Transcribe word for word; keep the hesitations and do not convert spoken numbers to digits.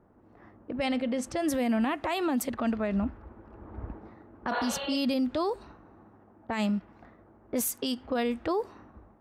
இப்போ எனக்கு டிஸ்டன்ஸ் வேணும்னா டைம் அந்த சைட் கொண்டு போயிடணும். அப்போ speed into time is equal to